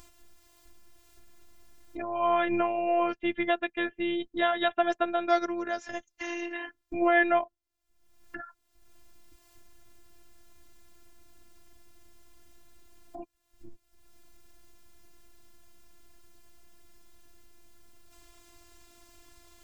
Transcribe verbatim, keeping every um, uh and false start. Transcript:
Ay, no, sí, fíjate que sí, ya, ya hasta me están dando agruras. eh. Bueno,